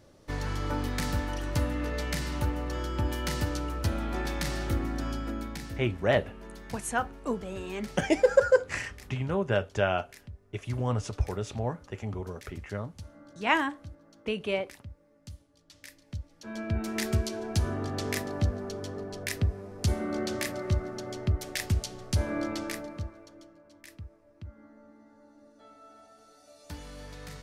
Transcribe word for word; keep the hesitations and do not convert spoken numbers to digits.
Hey, Red. What's up, Oban? Do you know that uh, if you want to support us more, they can go to our Patreon? Yeah, they get...